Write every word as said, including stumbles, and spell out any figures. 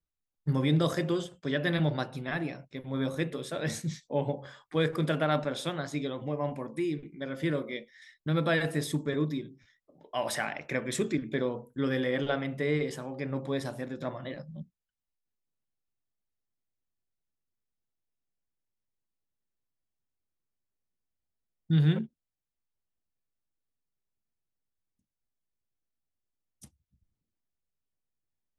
Moviendo objetos, pues ya tenemos maquinaria que mueve objetos, ¿sabes? O puedes contratar a personas y que los muevan por ti. Me refiero que no me parece súper útil. O sea, creo que es útil, pero lo de leer la mente es algo que no puedes hacer de otra manera, ¿no? Ujú.